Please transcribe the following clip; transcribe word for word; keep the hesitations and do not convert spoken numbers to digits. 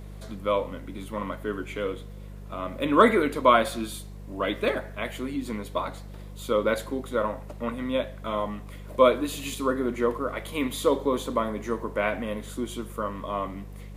the development because it's one of my favorite shows. Um, and regular Tobias is right there. Actually, he's in this box. So that's cool because I don't own him yet. Um, but this is just a regular Joker. I came so close to buying the Joker Batman exclusive from um,